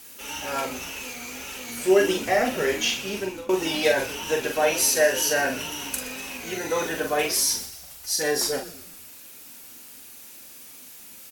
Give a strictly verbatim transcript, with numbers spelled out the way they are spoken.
Um, for the amperage, even though the uh, the device says, um, even though the device says. Uh,